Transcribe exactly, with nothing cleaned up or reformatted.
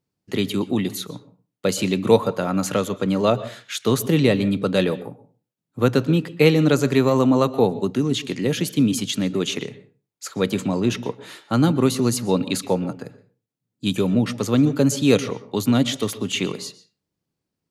третью улицу. По силе грохота она сразу поняла, что стреляли неподалеку. В этот миг Эллен разогревала молоко в бутылочке для шестимесячной дочери. Схватив малышку, она бросилась вон из комнаты. Ее муж позвонил консьержу узнать, что случилось.